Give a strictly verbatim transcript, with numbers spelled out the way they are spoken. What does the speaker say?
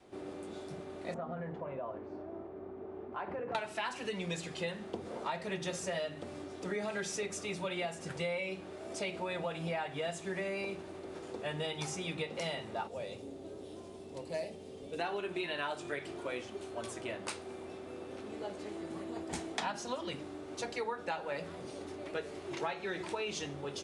It's one hundred twenty dollars. I could have got it faster than you, Mister Kim. I could have just said three hundred sixty is what he has today, take away what he had yesterday, and then you see you get n that way. Okay? But that wouldn't be an algebraic equation, once again. You love to check your work like that? Absolutely. Check your work that way. But write your equation, which